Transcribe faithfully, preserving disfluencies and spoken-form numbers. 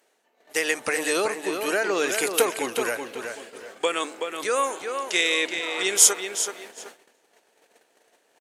¿Del emprendedor cultural o del gestor cultural? Bueno, yo que pienso...